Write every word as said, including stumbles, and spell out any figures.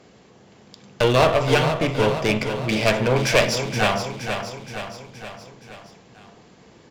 A lot of young people think we have no threats now.